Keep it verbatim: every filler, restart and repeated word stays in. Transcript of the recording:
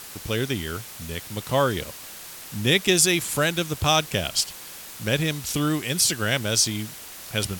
for Player of the Year, Nick Macario. Nick is a friend of the podcast. Met him through Instagram, as he has been